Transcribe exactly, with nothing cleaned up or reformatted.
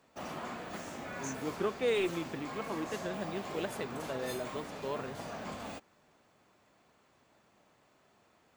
Yo creo que mi película favorita de Señor de los Anillos fue la segunda, de las dos torres.